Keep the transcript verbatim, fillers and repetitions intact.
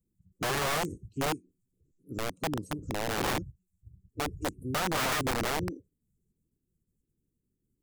कि रात का मौसम खराब है और इतना ज़्यादा गर्मी